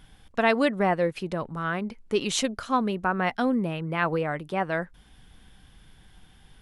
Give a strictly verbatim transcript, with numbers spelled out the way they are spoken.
But I would rather, if you don't mind, that you should call me by my own name now we are together.